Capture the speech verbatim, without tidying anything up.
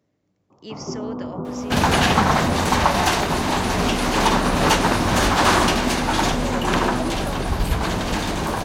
If so, the opposite